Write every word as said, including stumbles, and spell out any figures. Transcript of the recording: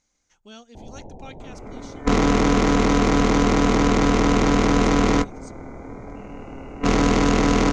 Well, if you like the podcast, please share it.